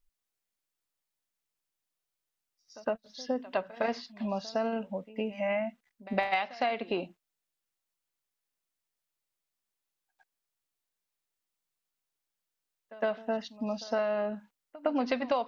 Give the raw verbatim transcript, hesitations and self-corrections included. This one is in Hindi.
सबसे टफेस्ट मसल होती है बैक साइड की। टफेस्ट मसल तो मुझे भी तो